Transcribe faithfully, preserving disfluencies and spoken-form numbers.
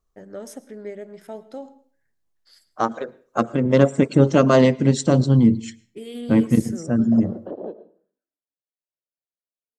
Nossa, a primeira me faltou. A, pri- a primeira foi que eu trabalhei para os Estados Unidos, para uma empresa dos Isso. Estados Unidos.